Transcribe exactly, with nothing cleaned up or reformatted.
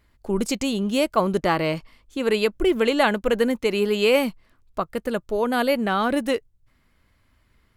குடிச்சிட்டு இங்கேயே கவுந்துட்டாரே, இவர எப்படி வெளில அனுப்புறதுன்னு தெரியலையே, பக்கத்துல போனாலே நாறுது.